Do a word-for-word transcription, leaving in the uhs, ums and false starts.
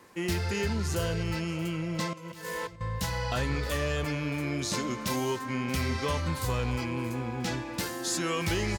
tiến dần. Anh em giữ cuộc góp phần sửa mình